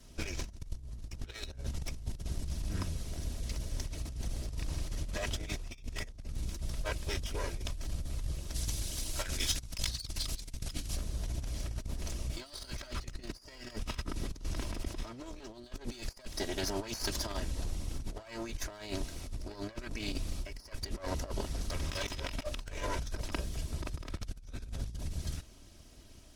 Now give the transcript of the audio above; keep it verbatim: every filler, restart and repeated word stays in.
It is a waste of time. Why are we trying? We'll never be accepted by the public.